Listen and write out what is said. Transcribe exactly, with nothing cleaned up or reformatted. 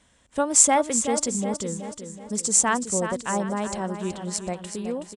From a self-interested motive, Mister Sanford, that I might have a greater respect for you,